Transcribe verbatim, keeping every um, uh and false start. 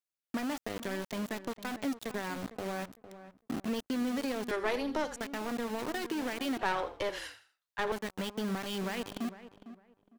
my message or the things I post on Instagram or making new videos or writing books. Like, I wonder, what would I be writing about if I wasn't making money writing?